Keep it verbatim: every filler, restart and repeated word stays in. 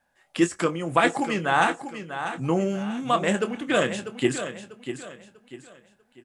que esse caminho vai esse culminar, vai culminar numa vai culminar, merda muito grande. Merda muito que eles, grande. Que eles, que eles, que eles,